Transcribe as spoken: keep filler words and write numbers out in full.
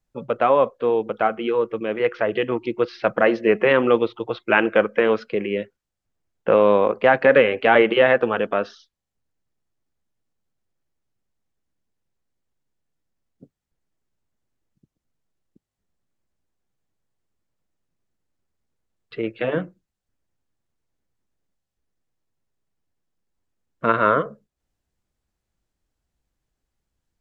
तो बताओ, अब तो बता दिए हो तो मैं भी एक्साइटेड हूँ कि कुछ सरप्राइज देते हैं हम लोग उसको, कुछ प्लान करते हैं उसके लिए। तो क्या करें, क्या आइडिया है तुम्हारे पास? ठीक है। हाँ हाँ।